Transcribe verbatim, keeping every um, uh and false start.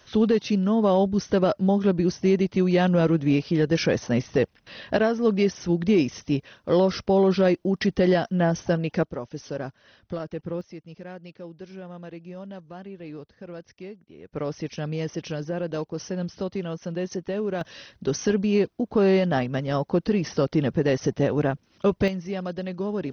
Sudeći, nova obustava mogla bi uslijediti u januaru dvije hiljade šesnaeste. Razlog je svugdje isti, loš položaj učitelja, nastavnika, profesora. Plate prosvjetnih radnika u državama regiona variraju od Hrvatske, gdje je prosječna mjesečna zarada oko sedamsto osamdeset eura, do Srbije, u kojoj je najmanja oko tristo pedeset eura. O penzijama da ne govorimo,